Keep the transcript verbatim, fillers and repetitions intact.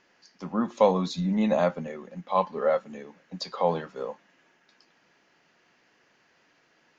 The route follows Union Avenue and Poplar Avenue into Collierville.